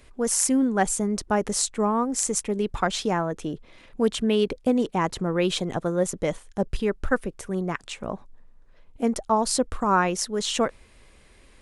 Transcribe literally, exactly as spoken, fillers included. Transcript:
was soon lessened by the strong sisterly partiality, which made any admiration of Elizabeth appear perfectly natural. And all surprise was short